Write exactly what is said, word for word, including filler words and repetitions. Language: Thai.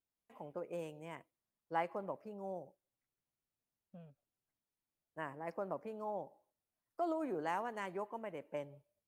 ของตัวเองเนี่ยหลายคนบอกพี่โง่นะหลายคนบอกพี่โง่ก็รู้อยู่แล้วว่านายกก็ไม่ได้เป็น